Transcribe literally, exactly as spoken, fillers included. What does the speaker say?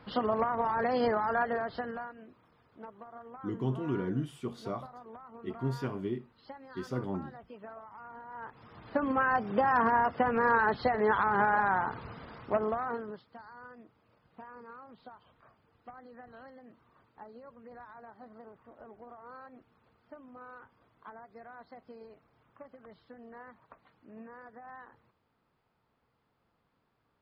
Le canton de la Luce-sur-Sarthe est conservé et s'agrandit.